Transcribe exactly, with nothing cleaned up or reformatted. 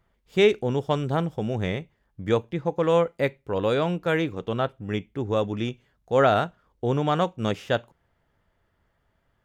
সেই অনুসন্ধানসমূহে ব্যক্তিসকলৰ এক প্ৰলয়ংকাৰী ঘটনাত মৃত্যু হোৱা বুলি কৰা অনুমানক নস্যাৎ